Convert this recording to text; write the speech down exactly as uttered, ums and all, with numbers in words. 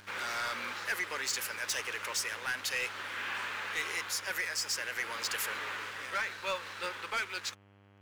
Um, everybody's different. They'll take it across the Atlantic. It, it's every, as I said, everyone's different. Right. Well, the, the boat looks